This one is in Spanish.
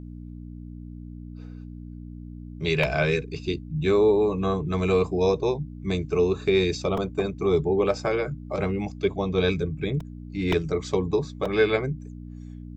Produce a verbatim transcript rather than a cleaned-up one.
Mira, a ver, es que yo no, no me lo he jugado todo, me introduje solamente dentro de poco a la saga, ahora mismo estoy jugando el Elden Ring y el Dark Souls dos paralelamente,